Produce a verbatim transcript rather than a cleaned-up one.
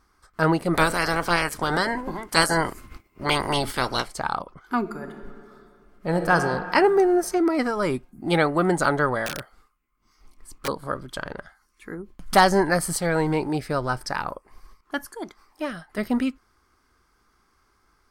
and we can both identify as women, mm-hmm. doesn't make me feel left out. Oh, good. And it doesn't. And I mean, in the same way that, like, you know, women's underwear is built for a vagina. True. Doesn't necessarily make me feel left out. That's good. Yeah, there can be